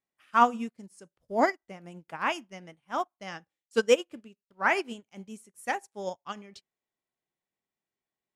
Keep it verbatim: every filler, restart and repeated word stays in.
how you can support them and guide them and help them so they could be thriving and be successful on your team.